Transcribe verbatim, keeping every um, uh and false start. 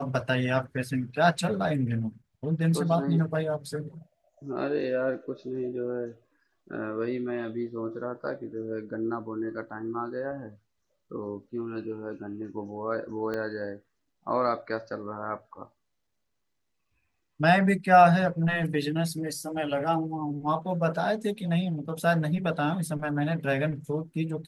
अब बताइए आप कैसे, क्या चल रहा है इन दिनों? बहुत दिन से कुछ बात नहीं नहीं। हो पाई आपसे। अरे यार कुछ नहीं जो है, अ, वही मैं अभी सोच रहा था कि जो है गन्ना बोने का टाइम आ गया है, तो क्यों ना जो है गन्ने को बोया बोया जाए। और आप, क्या चल रहा है आपका? मैं भी क्या है अपने बिजनेस में इस समय लगा हुआ हूँ। आपको बताए थे कि नहीं, मतलब शायद नहीं बताया। इस समय मैंने ड्रैगन फ्रूट की जो